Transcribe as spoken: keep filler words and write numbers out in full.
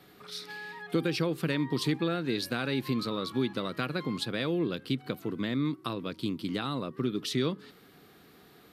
Tot això ho farem possible des d'ara i fins a les vuit de la tarda. Com sabeu, l'equip que formem, Alba Quinquillà a la producció,